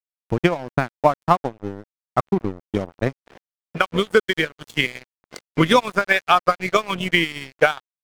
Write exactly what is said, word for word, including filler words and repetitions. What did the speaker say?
ဗိုလ်ချုပ်အောင်ဆန်းဟောထားပုံကိုအခုလိုပြောပါတယ်နောက်မျိုးသက်တွေရလို့ရှိရင်ဗိုလ်ချုပ်အောင်ဆန်းနဲ့အာသာနီကောင်းကောင်ကြီးတွေက